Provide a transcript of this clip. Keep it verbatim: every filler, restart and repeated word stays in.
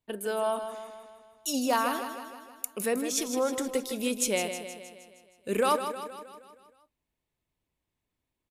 bardzo... I ja, we mnie się włączył taki, wiecie, rok...